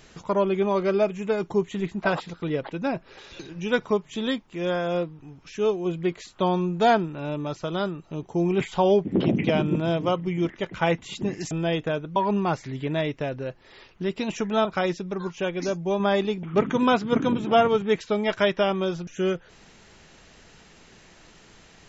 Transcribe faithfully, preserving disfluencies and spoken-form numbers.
fuqaroligini olganlar juda ko'pchilikni tashkil qilyapti-da. Juda ko'pchilik shu O'zbekistondan masalan ko'ngli sovib ketganini va bu yurtga qaytishni ismini aytadi, bog'inmasligini aytadi. Lekin shu bilan qaysi bir burchagida bo'lmaylik, bir kun emas bir kun biz baribir O'zbekistonga qaytamiz. Shu